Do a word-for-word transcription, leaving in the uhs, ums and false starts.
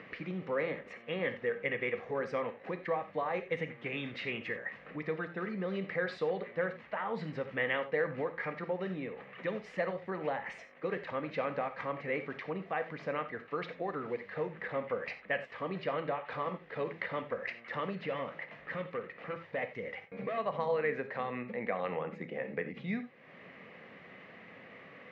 competing brands, and their innovative horizontal quick drop fly is a game changer. With over thirty million pairs sold, there are thousands of men out there more comfortable than you. Don't settle for less. Go to Tommy John dot com today for twenty-five percent off your first order with code COMFORT. That's Tommy John dot com, code COMFORT. Tommy John, comfort perfected. Well, the holidays have come and gone once again, but if you